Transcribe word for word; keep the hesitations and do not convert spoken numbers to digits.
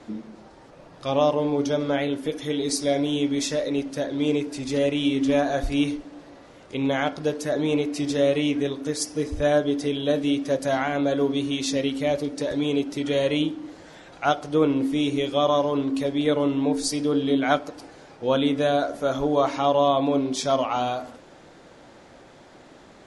قرار مجمع الفقه الإسلامي بشأن التأمين التجاري جاء فيه: إن عقد التأمين التجاري ذي القسط الثابت الذي تتعامل به شركات التأمين التجاري عقد فيه غرر كبير مفسد للعقد، ولذا فهو حرام شرعا.